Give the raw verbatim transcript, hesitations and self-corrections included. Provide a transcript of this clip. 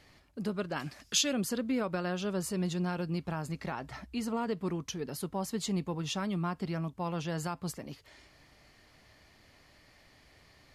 Dobar dan. Širom Srbije obeležava se Međunarodni praznik rada. Iz vlade poručuju da su posvećeni poboljšanju materijalnog položaja zaposlenih.